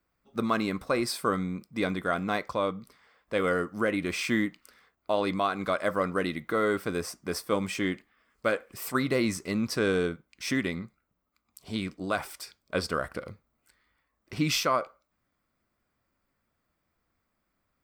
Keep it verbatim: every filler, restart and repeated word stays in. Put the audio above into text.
the money in place from the underground nightclub. They were ready to shoot. Ollie Martin got everyone ready to go for this this film shoot. But three days into shooting, he left as director. He shot